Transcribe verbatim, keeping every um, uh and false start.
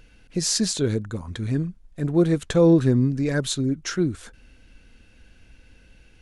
His sister had gone to him, and would have told him the absolute truth.